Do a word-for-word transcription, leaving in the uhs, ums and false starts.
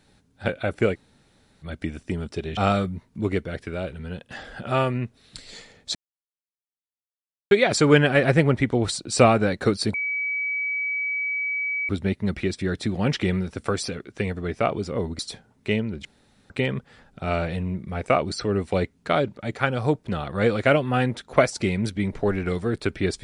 I, I feel like it might be the theme of today's show. Um, we'll get back to that in a minute. Um, so, so yeah, so when I, I think when people saw that Coatsink was making a P S V R two launch game, that the first thing everybody thought was, oh, game, the game. Uh, and my thought was sort of like, God, I kind of hope not, right? Like, I don't mind Quest games being ported over to P S V